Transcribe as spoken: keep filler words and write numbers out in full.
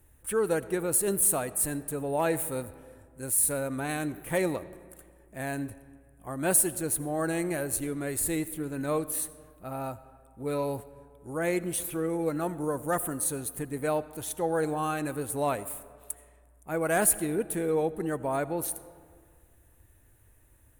Sure, that give us insights into the life of this uh, man, Caleb. And our message this morning, as you may see through the notes, uh, will range through a number of references to develop the storyline of his life. I would ask you to open your Bibles